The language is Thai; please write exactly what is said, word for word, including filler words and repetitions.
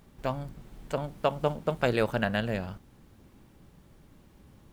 ต้องต้องต้องต้องต้องไปเร็วขนาดนั้นเลยเหรอ